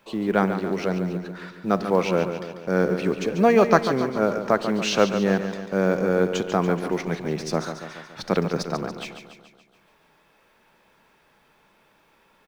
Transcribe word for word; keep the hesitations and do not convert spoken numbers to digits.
rangi urzędnik na dworze w Jucie. No i o takim, takim Szebnie czytamy w różnych miejscach w Starym Testamencie.